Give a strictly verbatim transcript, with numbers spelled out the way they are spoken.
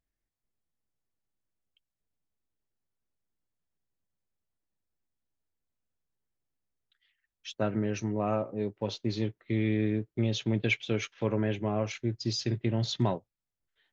Estar mesmo lá, eu posso dizer que conheço muitas pessoas que foram mesmo a Auschwitz e sentiram-se mal.